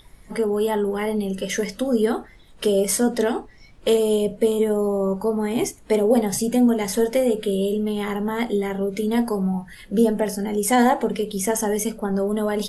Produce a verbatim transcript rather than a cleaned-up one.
que voy al lugar en el que yo estudio, que es otro, eh, pero ¿cómo es? Pero bueno, sí tengo la suerte de que él me arma la rutina como bien personalizada, porque quizás a veces cuando uno va al